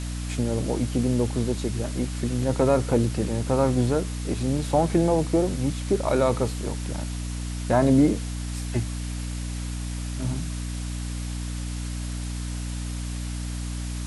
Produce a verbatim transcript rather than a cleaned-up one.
düşünüyorum. O iki bin dokuzda çekilen ilk film ne kadar kaliteli, ne kadar güzel. E şimdi son filme bakıyorum, hiçbir alakası yok yani. Yani bir